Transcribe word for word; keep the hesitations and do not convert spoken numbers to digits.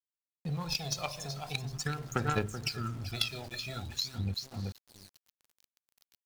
Emotion is often interpreted through visual cues.